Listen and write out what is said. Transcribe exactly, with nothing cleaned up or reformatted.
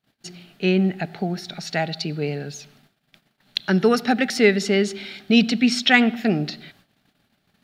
in a post-austerity Wales. And those public services need to be strengthened